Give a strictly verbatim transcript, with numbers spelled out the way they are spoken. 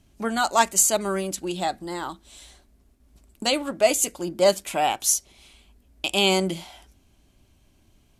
were not like the submarines we have now. They were basically death traps. And